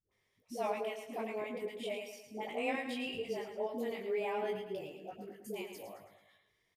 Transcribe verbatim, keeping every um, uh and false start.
So I guess cutting right to the chase, an A R G is an alternate reality game, that's what it stands for.